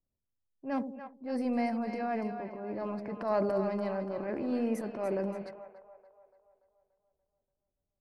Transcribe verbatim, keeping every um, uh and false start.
No, yo sí me dejo llevar un poco, digamos que todas las mañanas lo reviso, todas las noches.